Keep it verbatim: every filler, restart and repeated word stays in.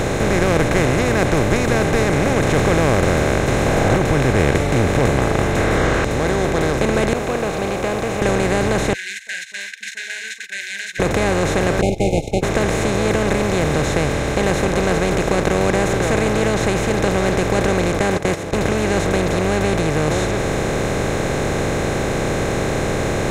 Vendedor que llena tu vida de mucho color. Grupo El Deber informa. En Mariupol, los militantes de la Unidad Nacionalista bloqueados en la planta de Azovstal siguieron rindiéndose. En las últimas veinticuatro horas se rindieron seiscientos noventa y cuatro militantes, incluidos veintinueve heridos.